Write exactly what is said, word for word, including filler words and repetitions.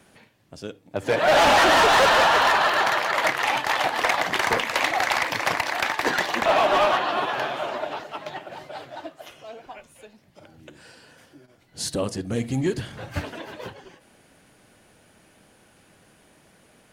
That's it. That's it. Started making it.